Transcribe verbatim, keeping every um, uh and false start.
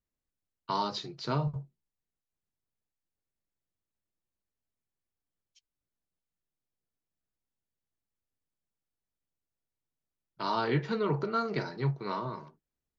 아, 진짜? 아, 일 편으로 끝나는 게 아니었구나.